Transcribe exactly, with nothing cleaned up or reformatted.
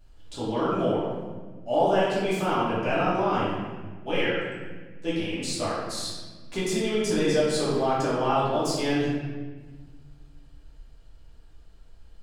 To learn more, all that can be found at BetOnline, where the game starts. Continuing today's episode of Locked On Wild, once again,